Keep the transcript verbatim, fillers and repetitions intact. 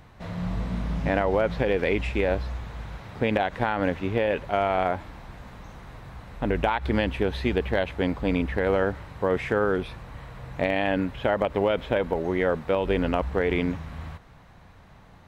And our website is H C S clean dot com, and if you hit uh, under documents, you'll see the trash bin cleaning trailer brochures. And sorry about the website, but we are building and upgrading